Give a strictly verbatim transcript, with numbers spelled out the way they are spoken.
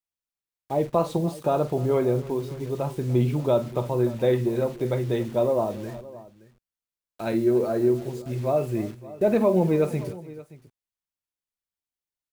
Aí passou uns caras por me olhando, pô, eu senti que eu tava sendo meio julgado, tá fazendo dez deles, eu tenho mais dez de cada lado, né? Aí eu, aí eu consegui fazer. Já teve alguma vez assim?